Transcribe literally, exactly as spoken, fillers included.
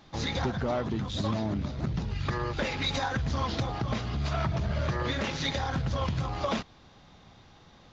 the garbage zone. Baby gotta talk, talk, talk.